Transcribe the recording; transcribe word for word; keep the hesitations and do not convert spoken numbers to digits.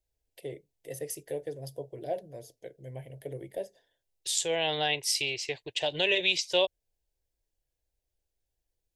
que ese sí creo que es más popular, no sé, pero me imagino que lo ubicas. Sword Art Online, sí, sí he escuchado. No lo he visto.